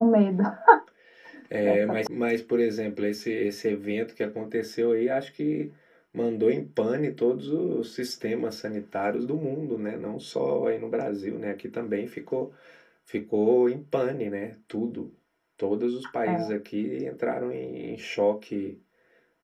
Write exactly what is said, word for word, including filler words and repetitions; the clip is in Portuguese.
com medo. É, mas, mas, por exemplo, esse, esse evento que aconteceu aí, acho que mandou em pane todos os sistemas sanitários do mundo, né? Não só aí no Brasil, né? Aqui também ficou, ficou em pane, né? Tudo. Todos os países é. aqui entraram em, em choque